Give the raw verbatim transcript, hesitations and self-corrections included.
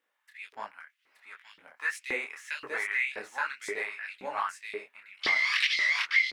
to be upon her. To be upon her. This day is celebrated as Women's Day in Iran.